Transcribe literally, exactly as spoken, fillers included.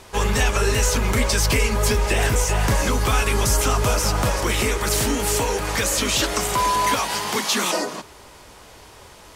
We'll never listen, we just came to dance. Nobody will stop us, we're here with full focus. So shut the fuck up with your hope.